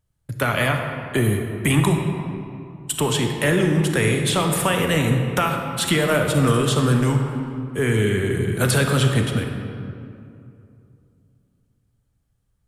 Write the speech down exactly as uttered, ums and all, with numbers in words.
Der er øh, bingo stort set alle ugens dage, så om fredagen, der sker der altså noget, som man nu øh, har taget konsekvensen af.